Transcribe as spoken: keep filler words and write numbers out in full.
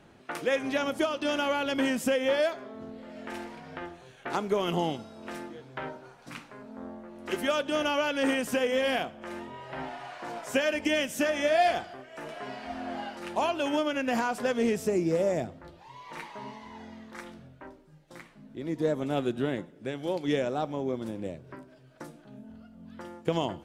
Ladies and gentlemen, if y'all doing all right, let me hear you say yeah. I'm going home. If y'all doing all right, let me hear you say yeah. Say it again, say yeah. All the women in the house, let me hear you say yeah. You need to have another drink. Then, yeah, a lot more women in there. Come on.